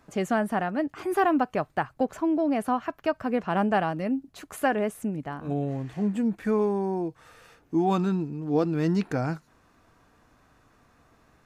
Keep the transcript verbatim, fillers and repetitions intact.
재수한 사람은 한 사람밖에 없다. 꼭 성공해서 합격하길 바란다라는 축사를 했습니다. 오, 홍준표 의원은 원 왜니까?